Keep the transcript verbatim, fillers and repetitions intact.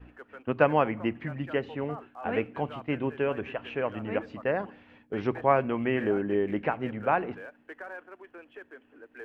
notamment avec des publications, avec quantité d'auteurs, de chercheurs, d'universitaires. Je crois nommer le, les, les carnets du bal.